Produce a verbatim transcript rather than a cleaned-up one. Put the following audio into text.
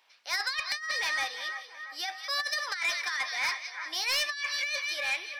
எவர்டோன் memory எப்போதும் மறக்காத நினைவாற்றல் திறன்